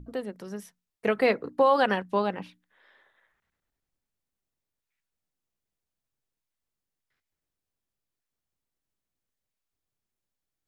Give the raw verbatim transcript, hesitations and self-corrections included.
Antes, entonces creo que puedo ganar, puedo ganar.